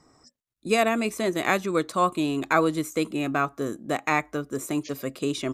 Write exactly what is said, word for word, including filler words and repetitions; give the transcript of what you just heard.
Yeah, that makes sense, and as you were talking, I was just thinking about the the act of the sanctification